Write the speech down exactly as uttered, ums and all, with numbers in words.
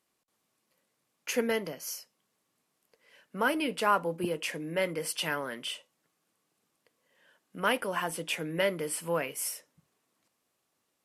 Tremendous. My new job will be a tremendous challenge. Michael has a tremendous voice.